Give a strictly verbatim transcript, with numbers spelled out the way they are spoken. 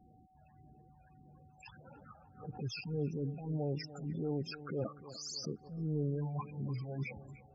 Точнее, я думаю, что девочка с именем Джой.